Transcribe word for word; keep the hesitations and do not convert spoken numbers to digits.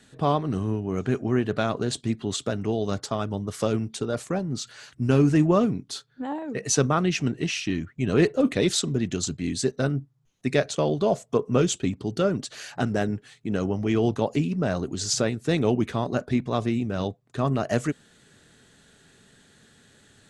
department who were a bit worried about this. People spend all their time on the phone to their friends. No, they won't. No. It's a management issue. You know, it, okay, if somebody does abuse it, then they get told off, but most people don't. And then, you know, when we all got email, it was the same thing. Oh, we can't let people have email. Can't let every